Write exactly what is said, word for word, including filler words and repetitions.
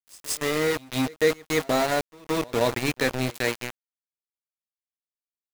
से बीटेक के बाद तो जॉब ही करनी चाहिए।